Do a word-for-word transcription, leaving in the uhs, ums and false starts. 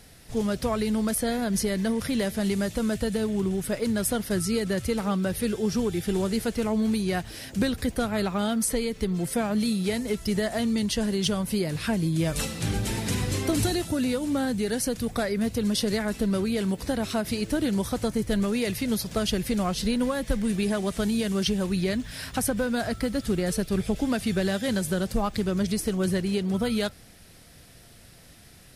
الحكومة تعلن مساء أمس أنه خلافا لما تم تداوله فإن صرف الزيادة العامة في الأجور في الوظيفة العمومية بالقطاع العام سيتم فعليا ابتداء من شهر جانفي الحالي. تنطلق اليوم دراسة قائمات المشاريع التنموية المقترحة في إطار المخطط التنموي ألفين وستة عشر ألفين وعشرين وتبويبها وطنيا وجهويا حسب ما أكدته رئاسة الحكومة في بلاغ أصدرته عقب مجلس وزاري مضيق